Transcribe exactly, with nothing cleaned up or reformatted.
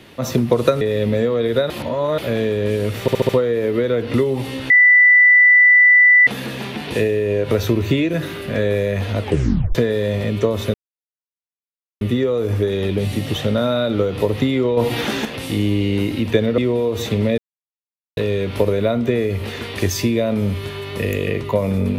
Lo más importante que me dio Belgrano eh, fue, fue ver al club eh, resurgir eh, en todo sentido, desde lo institucional, lo deportivo, y, y tener objetivos y metas eh, por delante que sigan eh, con